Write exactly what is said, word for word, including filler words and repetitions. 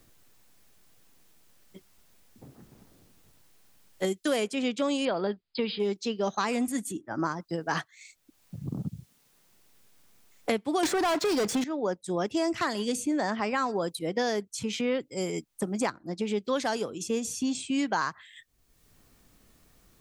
呃，对，就是终于有了，就是这个华人自己的嘛，对吧？哎，不过说到这个，其实我昨天看了一个新闻，还让我觉得，其实呃，怎么讲呢，就是多少有一些唏嘘吧。